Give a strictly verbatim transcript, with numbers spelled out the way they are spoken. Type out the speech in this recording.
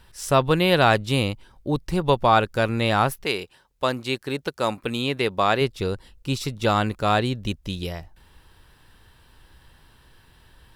सभनें राज्यें उत्थै बपार करने आस्तै पंजीकृत कंपनियें दे बारे च किश जानकारी दित्ती ऐ।